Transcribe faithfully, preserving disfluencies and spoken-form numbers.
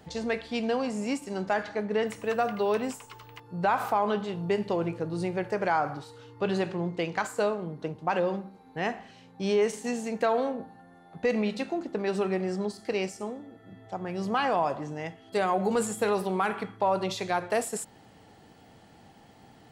O cientismo é que não existe na Antártica grandes predadores da fauna de, bentônica, dos invertebrados. Por exemplo, não tem cação, não tem tubarão, né? E esses, então, permite com que também os organismos cresçam tamanhos maiores, né? Tem algumas estrelas do mar que podem chegar até sessenta